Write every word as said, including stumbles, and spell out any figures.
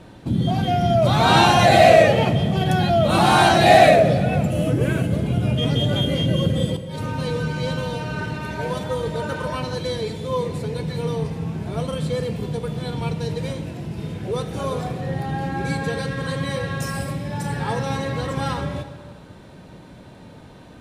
ದೊಡ್ಡ ಪ್ರಮಾಣದಲ್ಲಿ ಹಿಂದೂ ಸಂಘಟನೆಗಳು ನಾವೆಲ್ಲರೂ ಸೇರಿ ಪ್ರತಿಭಟನೆಯನ್ನು ಮಾಡ್ತಾ ಇದ್ದೀವಿ. ಇವತ್ತು ಇಡೀ ಜಗತ್ತಿನಲ್ಲಿ ಯಾವುದಾದ್ರೂ ಧರ್ಮ